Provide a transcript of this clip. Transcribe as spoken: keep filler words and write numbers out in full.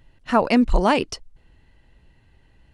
How impolite!